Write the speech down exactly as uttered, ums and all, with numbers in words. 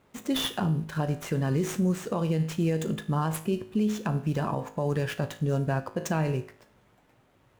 am Traditionalismus orientiert und maßgeblich am Wiederaufbau der Stadt Nürnberg beteiligt.